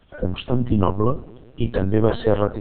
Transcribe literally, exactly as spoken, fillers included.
Constantinoble i també va ser retirat